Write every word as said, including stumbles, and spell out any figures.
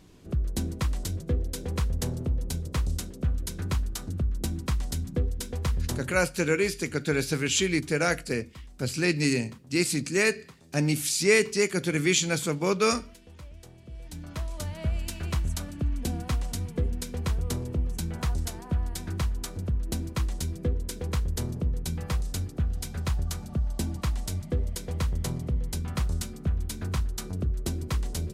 Как раз террористы, которые совершили теракты последние десять лет, они все те, которые вышли на свободу.